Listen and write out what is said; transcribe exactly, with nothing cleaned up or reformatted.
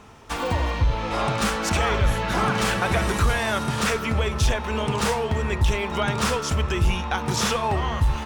I got the crown, heavyweight champion on the road. When the game riding close with the heat, I can show.